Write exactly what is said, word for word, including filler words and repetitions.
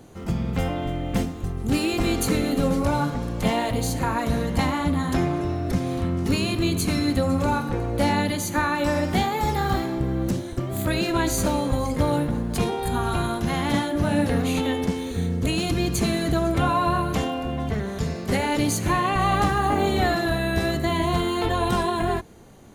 Lead me to the rock that is higher than I. Lead me to the rock that is higher than I. Free my soul, oh Lord, to come and worship. Lead me to the rock that is higher.